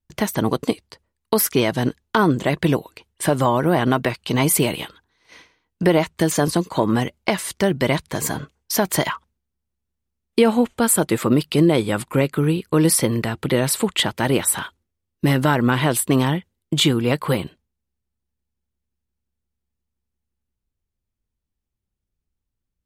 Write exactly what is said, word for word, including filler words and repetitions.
testa något nytt och skrev en andra epilog för var och en av böckerna i serien. Berättelsen som kommer efter berättelsen, så att säga. Jag hoppas att du får mycket nöje av Gregory och Lucinda på deras fortsatta resa. Med varma hälsningar, Julia Quinn.